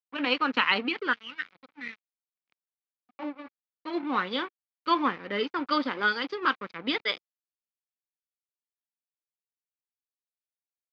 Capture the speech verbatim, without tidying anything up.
Bên đấy còn chả ai biết là nó nằm ở chỗ nào. Câu câu hỏi nhá, câu hỏi ở đấy xong câu trả lời ngay trước mặt còn chả biết đấy.